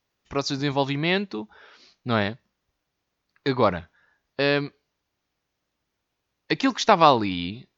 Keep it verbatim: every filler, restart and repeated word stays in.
para o seu desenvolvimento, não é? Agora, um, aquilo que estava ali